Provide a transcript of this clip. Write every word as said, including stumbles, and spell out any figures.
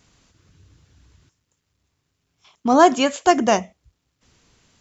молодец тогда